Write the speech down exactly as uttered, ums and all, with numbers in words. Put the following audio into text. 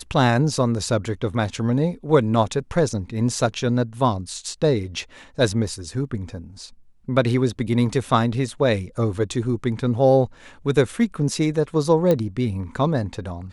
Plans on the subject of matrimony were not at present in such an advanced stage as Missus Hoopington's, but he was beginning to find his way over to Hoopington Hall with a frequency that was already being commented on.